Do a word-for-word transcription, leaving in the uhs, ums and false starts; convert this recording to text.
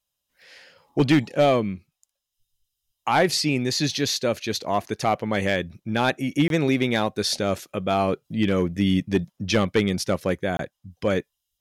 Well, dude, um, I've seen, this is just stuff just off the top of my head, not e- even leaving out the stuff about, you know, the, the jumping and stuff like that. But